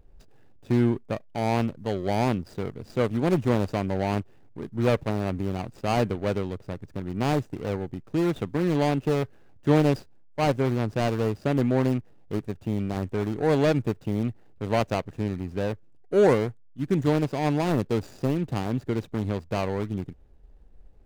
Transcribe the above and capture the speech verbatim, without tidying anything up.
to the On the Lawn service. So if you want to join us on the lawn, we, we are planning on being outside. The weather looks like it's going to be nice. The air will be clear. So bring your lawn chair. Join us five thirty on Saturday, Sunday morning, eight fifteen, nine thirty, or eleven fifteen. There's lots of opportunities there. Or you can join us online at those same times. Go to spring hills dot org and you can